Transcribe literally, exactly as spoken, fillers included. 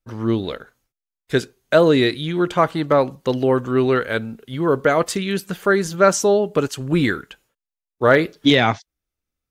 Ruler. Because, Elliot, you were talking about the Lord Ruler, and you were about to use the phrase vessel, but it's weird, right? Yeah.